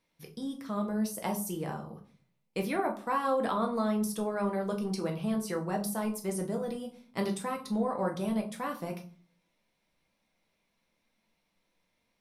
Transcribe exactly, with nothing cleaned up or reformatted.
E-commerce S E O. If you're a proud online store owner looking to enhance your website's visibility and attract more organic traffic,